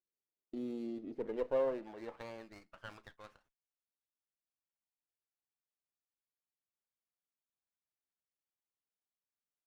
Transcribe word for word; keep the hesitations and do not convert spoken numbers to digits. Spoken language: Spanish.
Y, y se prendió fuego y murió gente y pasaron muchas cosas.